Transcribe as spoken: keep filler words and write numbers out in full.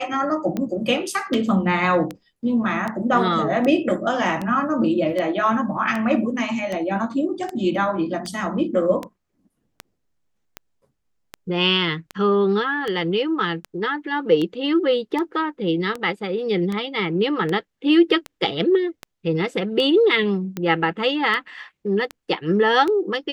nó nó cũng cũng kém sắc đi phần nào, nhưng mà cũng đâu ờ. thể biết được đó là nó nó bị vậy là do nó bỏ ăn mấy bữa nay hay là do nó thiếu chất gì đâu, vậy làm sao biết được. Nè, thường á là nếu mà nó nó bị thiếu vi chất á thì nó bà sẽ nhìn thấy nè, nếu mà nó thiếu chất kẽm á thì nó sẽ biếng ăn, và bà thấy hả, nó chậm lớn, mấy cái